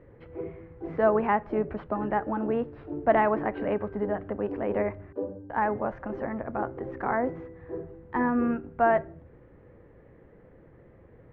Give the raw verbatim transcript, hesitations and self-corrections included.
So we had to postpone that one week, but I was actually able to do that the week later. I was concerned about the scars, um, but